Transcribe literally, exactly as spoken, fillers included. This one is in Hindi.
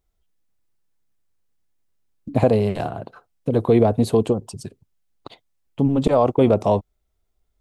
अरे यार, चलो कोई बात नहीं, सोचो अच्छे से। तुम मुझे और कोई बताओ।